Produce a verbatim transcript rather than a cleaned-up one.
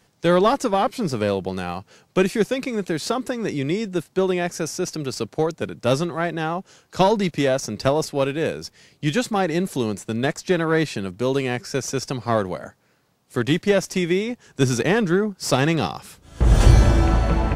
There are lots of options available now, but if you're thinking that there's something that you need the building access system to support that it doesn't right now, call D P S and tell us what it is. You just might influence the next generation of building access system hardware. For D P S T V, this is Andrew signing off.